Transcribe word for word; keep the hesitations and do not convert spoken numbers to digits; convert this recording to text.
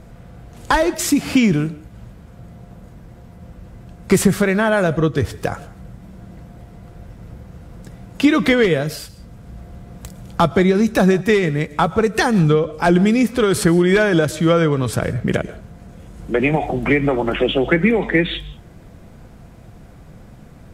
a exigir que se frenara la protesta. Quiero que veas a periodistas de T N apretando al ministro de Seguridad de la Ciudad de Buenos Aires. Míralo. Venimos cumpliendo con nuestros objetivos, que es